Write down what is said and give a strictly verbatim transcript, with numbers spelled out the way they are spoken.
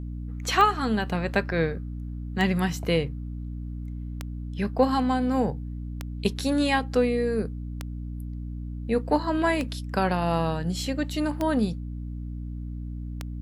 チャーハンが食べたくなりまして、横浜のエキニアという、横浜駅から西口の方に